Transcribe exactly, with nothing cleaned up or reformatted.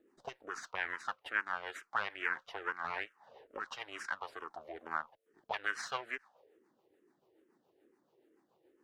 hit this by Cherno's premier Zhou Enlai, or Chinese ambassador to Vietnam, and the Soviet